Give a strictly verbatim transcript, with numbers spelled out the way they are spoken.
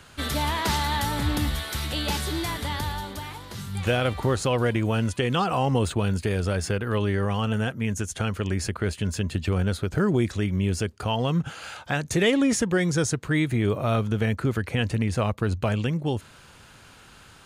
That, of course, already Wednesday, not almost Wednesday, as I said earlier on, and that means it's time for Lisa Christensen to join us with her weekly music column. Uh, today, Lisa brings us a preview of the Vancouver Cantonese Opera's bilingual